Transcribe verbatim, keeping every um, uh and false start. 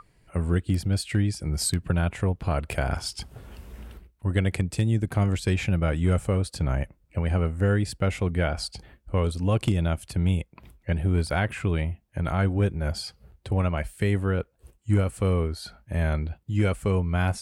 of Ricky's Mysteries and the Supernatural podcast. We're going to continue the conversation about U F Os tonight, and we have a very special guest who I was lucky enough to meet and who is actually an eyewitness to one of my favorite U F Os and U F O mass